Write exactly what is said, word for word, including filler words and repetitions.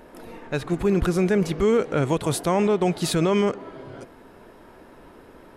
Est-ce que vous pouvez nous présenter un petit peu euh, votre stand donc, qui se nomme